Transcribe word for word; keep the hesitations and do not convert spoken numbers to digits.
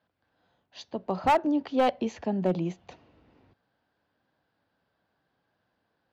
Что похабник я и скандалист.